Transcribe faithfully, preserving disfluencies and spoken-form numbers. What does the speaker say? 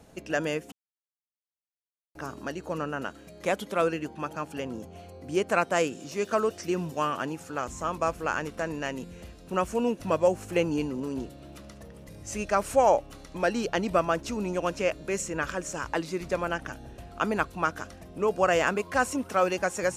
lamɛ kan Mali kɔnɔna na Keyatu Traoré de kumakan filɛ nin ye bi ye tarata ye juillet kalo tile mugan ani fila san ba fila ani tan ni naani kunnafoniw kumabaw filɛ nin ye ninnu ye sigikafɔ Mali ani Bamanciw ni ɲɔgɔn cɛ bɛ senna halisa Algérie jamana kan an bɛna kuma kan n'o bɔra ye an bɛ Kasim Traoré ka sɛgɛsɛgɛli